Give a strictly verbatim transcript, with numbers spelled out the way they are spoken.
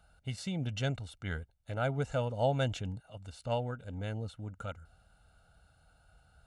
He seemed a gentle spirit, and I withheld all mention of the stalwart and manless woodcutter.